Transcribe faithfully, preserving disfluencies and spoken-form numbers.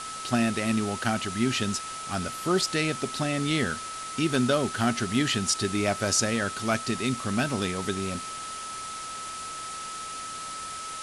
planned annual contributions on the first day of the plan year, even though contributions to the F S A are collected incrementally over the